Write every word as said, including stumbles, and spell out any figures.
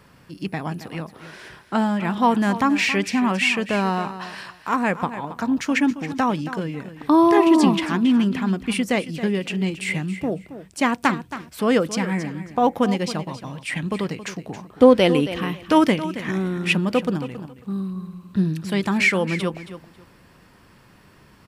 一百万左右。呃，然后呢，当时钱老师的二宝刚出生不到一个月，哦、但是警察命令他们必须在一个月之内全部家当，所有家人，包括那个小宝宝，全部都得出国，都得离开，都得离开，嗯、什么都不能留。嗯嗯，所以当时我们就。